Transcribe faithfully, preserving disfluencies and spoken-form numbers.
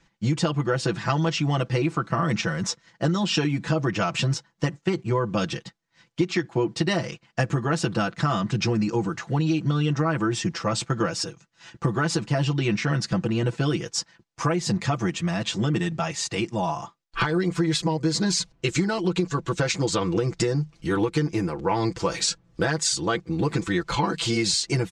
You tell Progressive how much you want to pay for car insurance, and they'll show you coverage options that fit your budget. Get your quote today at Progressive dot com to join the over twenty-eight million drivers who trust Progressive. Progressive Casualty Insurance Company and Affiliates. Price and coverage match limited by state law. Hiring for your small business? If you're not looking for professionals on LinkedIn, you're looking in the wrong place. That's like looking for your car keys in a